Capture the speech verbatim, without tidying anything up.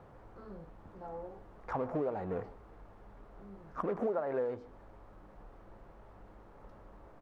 แล้วเขาไม่พูดอะไรเลยเขาไม่พูดอะไรเลย